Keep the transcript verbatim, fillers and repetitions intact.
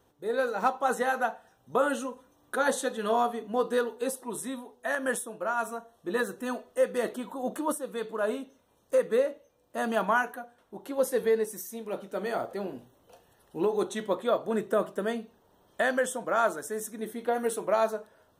Beleza, rapaziada? Banjo, caixa de nove, modelo exclusivo Emerson Brasa, beleza? Tem um E B aqui, o que você vê por aí, E B é a minha marca. O que você vê nesse símbolo aqui também, ó, tem um, um logotipo aqui, ó, bonitão aqui também, Emerson Brasa, isso aí significa Emerson Brasa.